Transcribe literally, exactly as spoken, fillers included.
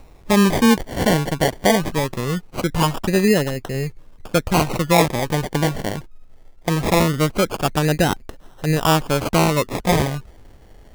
When the seed sent of that first worker should pass to the real worker, would cast the water against the winter, and the sound of a footstep on the deck, and the awful starlit stare.